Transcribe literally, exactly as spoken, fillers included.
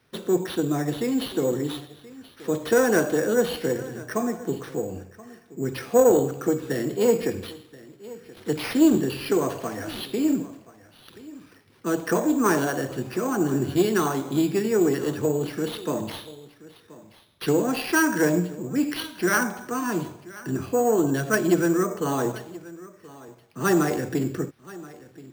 books and magazine stories for Turner to illustrate in comic book form, which Hall could then agent. It seemed a surefire scheme. I'd copied my letter to John, and he and I eagerly awaited Hall's response. To our chagrin, weeks dragged by, and Hall never even replied. I might have been prepared.